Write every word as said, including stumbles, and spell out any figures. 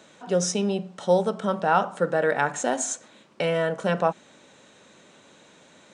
You'll see me pull the pump out for better access and clamp off.